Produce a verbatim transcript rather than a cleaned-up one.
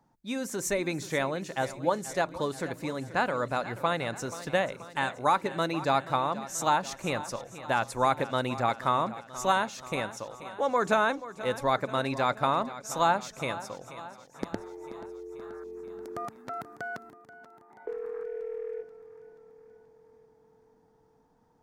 Use the Savings Challenge as one step closer to feeling better about your finances today at rocketmoney.com slash cancel. That's rocketmoney.com slash cancel. One more time, it's rocketmoney.com slash cancel.